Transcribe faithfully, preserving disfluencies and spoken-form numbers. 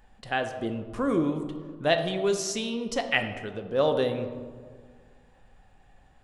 It has been proved that he was seen to enter the building.